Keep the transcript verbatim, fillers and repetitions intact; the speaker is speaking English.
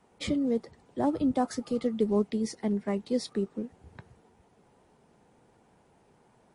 with love-intoxicated devotees and righteous people.